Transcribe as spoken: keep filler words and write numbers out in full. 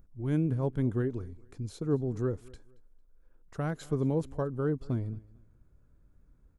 Wind helping greatly, considerable drift. Tracks for the most part very plain.